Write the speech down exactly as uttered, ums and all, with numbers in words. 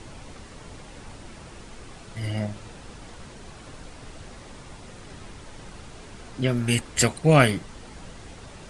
ええ、いや、めっちゃ怖い。